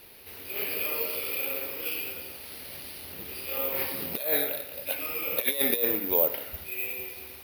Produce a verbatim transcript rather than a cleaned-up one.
And again there will be water.